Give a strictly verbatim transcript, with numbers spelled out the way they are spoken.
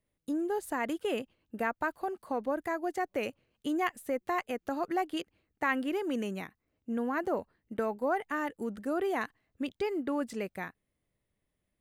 ᱤᱧ ᱫᱚ ᱥᱟᱹᱨᱤᱜᱮ ᱜᱟᱯᱟ ᱠᱷᱚᱱ ᱠᱷᱚᱵᱚᱨ ᱠᱟᱜᱚᱡᱽ ᱟᱛᱮ ᱤᱧᱟᱹᱜ ᱥᱮᱛᱟᱜ ᱮᱛᱚᱦᱚᱵ ᱞᱟᱹᱜᱤᱫ ᱛᱟᱺᱜᱤ ᱨᱮ ᱢᱤᱱᱟᱹᱧᱟ ᱾ ᱱᱚᱶᱟ ᱫᱚ ᱰᱚᱜᱚᱨ ᱟᱨ ᱩᱫᱽᱜᱟᱹᱣ ᱨᱮᱭᱟᱜ ᱢᱤᱫᱴᱟᱝ ᱰᱳᱡᱽ ᱞᱮᱠᱟ ᱾